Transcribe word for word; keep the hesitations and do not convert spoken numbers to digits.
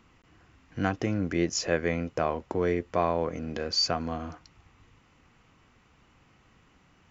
nothing beats having Tau Kwa Pau in the summer